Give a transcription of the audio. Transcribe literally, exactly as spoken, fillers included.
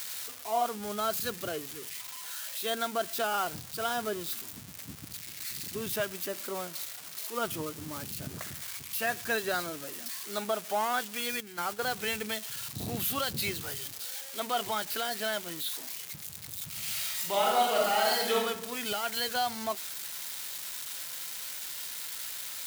और मुनासिब प्राइस पे। शेयर नंबर चार चलाएं भाई, इसको दूसरी साइड भी चेक करवाएं, खुला छोड़ दो माशाल्लाह, चेक कर जानवर भाईजान। नंबर पाँच पे ये भी नागरा प्रिंट में खूबसूरत चीज़ भाईजान। नंबर पाँच चलाएं चलाएं भाई इसको, बार बार बता रहे हैं जो भाई पूरी लाट लेगा मक